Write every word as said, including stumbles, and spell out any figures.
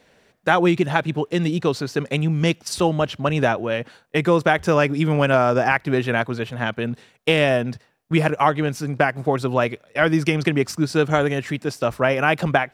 That way you can have people in the ecosystem and you make so much money that way. It goes back to like even when uh, the Activision acquisition happened and we had arguments and back and forth of like, are these games going to be exclusive? How are they going to treat this stuff, right? And I come back